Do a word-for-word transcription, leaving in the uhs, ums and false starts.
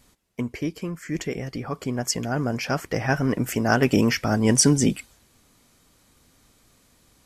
In Peking führte er die Hockeynationalmannschaft der Herren im Finale gegen Spanien zum Sieg.